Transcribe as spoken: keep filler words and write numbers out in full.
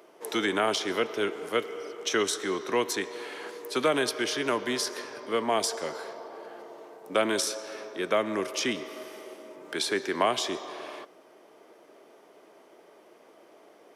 Tudi naši vrte, vrtčevski otroci so danes prišli na obisk v maskah. Danes je dan norčij. Pri sveti maši